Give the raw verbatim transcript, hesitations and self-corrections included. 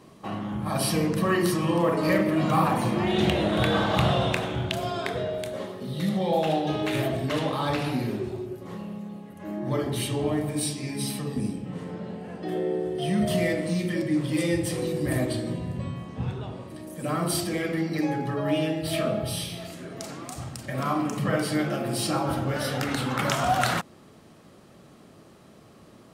I say, praise the Lord, everybody. You all have no idea what a joy this is for me. You can't even begin to imagine that I'm standing in the Berean Church and I'm the president of the Southwest Region Conference.